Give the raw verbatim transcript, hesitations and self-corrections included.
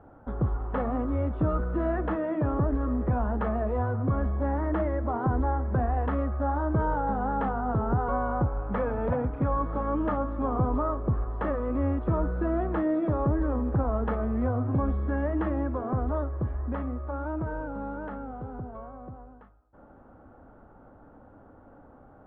Seni çok seviyorum, kader yazmış seni bana, beni sana. Gerek yok anlatmama, seni çok seviyorum, kader yazmış seni bana, beni sana.